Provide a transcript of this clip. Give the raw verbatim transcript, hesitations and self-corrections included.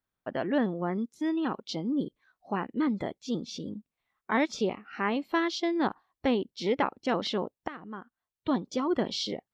我的论文资料整理缓慢地进行，而且还发生了被指导教授大骂断交的事。